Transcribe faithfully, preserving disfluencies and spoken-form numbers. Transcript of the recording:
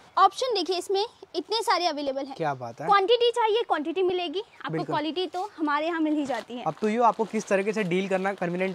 Option देखिए इसमें इतने सारे अवेलेबल है। क्या बात है। क्वांटिटी चाहिए क्वांटिटी मिलेगी आपको, क्वालिटी तो हमारे यहाँ मिल ही जाती है। अब तो ये आपको किस तरीके से डील करना कन्वीनियंट